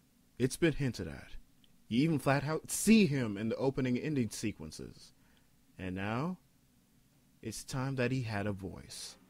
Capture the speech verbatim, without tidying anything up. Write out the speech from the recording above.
It's been hinted at. You even flat out see him in the opening and ending sequences. And now, it's time that he had a voice.